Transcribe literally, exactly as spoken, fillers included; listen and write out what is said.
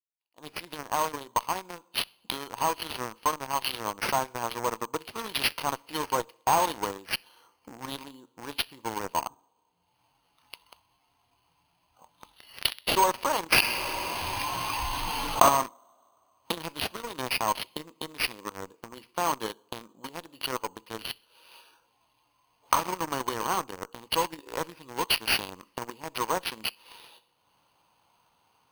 And it's either an alleyway behind the, the houses or in front of the houses or on the side of the house or whatever, but it really just kind of feels like alleyways really rich people live on. So our friends um, had this really nice house in, in this neighborhood, and we found it, and we had to be careful because I don't know my way around there, and it's all the, everything looks the same, and we had directions.